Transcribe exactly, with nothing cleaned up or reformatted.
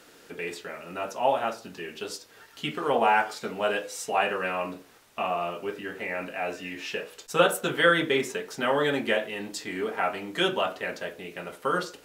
the base around, and that's all it has to do. Just keep it relaxed and let it slide around uh, with your hand as you shift. So that's the very basics. Now we're going to get into having good left hand technique, and the first